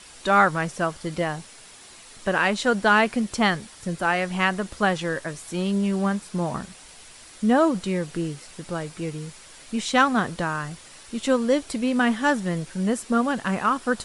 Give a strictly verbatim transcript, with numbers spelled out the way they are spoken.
starve myself to death. But I shall die content, since I have had the pleasure of seeing you once more." "No, dear Beast," replied Beauty, "you shall not die. You shall live to be my husband. From this moment I offer to